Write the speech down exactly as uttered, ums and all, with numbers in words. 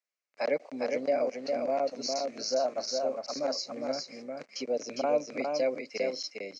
ariko umujinya utuma dusubiza amaso inyuma tukibaza impamvu icyawuteye